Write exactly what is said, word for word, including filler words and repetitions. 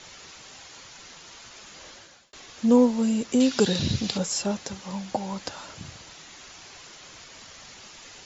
новые игры двадцатого года